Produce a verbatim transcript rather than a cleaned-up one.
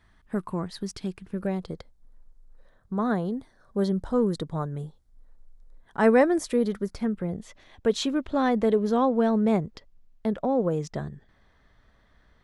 Her course was taken for granted. Mine was imposed upon me. I remonstrated with Temperance, but she replied that it was all well meant, and always done.